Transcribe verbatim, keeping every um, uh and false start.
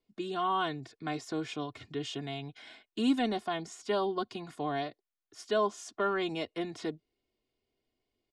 beyond my social conditioning, even if I'm still looking for it, still spurring it into